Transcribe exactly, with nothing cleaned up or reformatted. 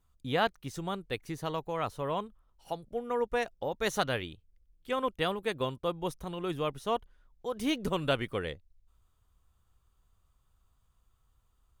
ইয়াত কিছুমান টেক্সি চালকৰ আচৰণ সম্পূৰ্ণৰূপে অপেচাদাৰী কিয়নো তেওঁলোকে গন্তব্যস্থানলৈ যোৱাৰ পিছত অধিক ধন দাবী কৰে।